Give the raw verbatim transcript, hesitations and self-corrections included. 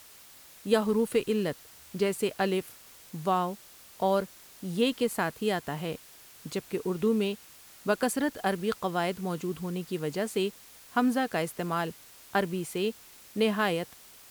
یا حروف علت جیسے الف، واو اور ی کے ساتھ ہی آتا ہے جبکہ اردو میں بکثرت عربی قواعد موجود ہونے کی وجہ سے حمزہ کا استعمال عربی سے نہایت